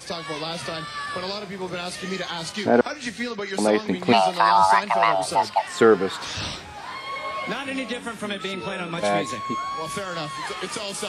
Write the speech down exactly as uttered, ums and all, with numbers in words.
Talk about last time, but a lot of people have been asking me to ask you, how did you feel about your song nice being used on the last Seinfeld episode? Serviced. Not any different from it being played on Much Music. Well, fair enough. It's, it's all